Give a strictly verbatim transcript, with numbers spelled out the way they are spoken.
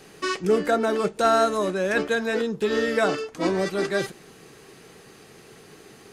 Nunca me ha gustado de tener intriga con otro que